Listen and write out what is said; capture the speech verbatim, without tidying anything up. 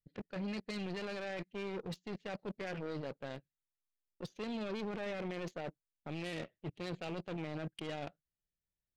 तो कहीं ना कहीं मुझे लग रहा है कि उस चीज से आपको प्यार हो ही जाता है। तो सेम वही हो रहा है यार मेरे साथ। हमने इतने सालों तक मेहनत किया,